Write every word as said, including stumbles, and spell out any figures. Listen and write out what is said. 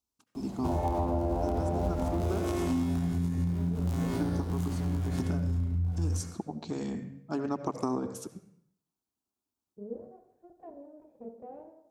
Y como además de una fruta, tampoco es un vegetal. Es como que hay un apartado extra.